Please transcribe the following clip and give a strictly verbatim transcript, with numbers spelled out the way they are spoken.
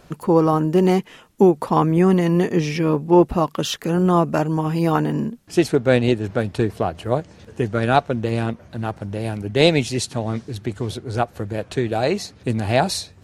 کولاندن او کامیون جبو پاکش کرنا بر ماهیانن. Since we've been here, there's been two floods, right? They've been up and down and up and down. The damage this time is because it was up for about two days in the house.